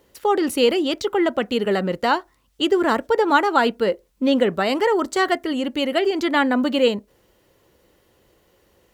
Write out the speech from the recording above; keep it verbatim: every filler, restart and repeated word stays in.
ஆக்ஸ்போர்டில் சேர ஏற்றுக்கொள்ளப்பட்டீர்கள், அமிர்தா! இது ஒரு அற்புதமான வாய்ப்பு. நீங்கள் பயங்கர உற்சாகத்தில் இருப்பீர்கள் என்று நான் நம்புகிறேன்.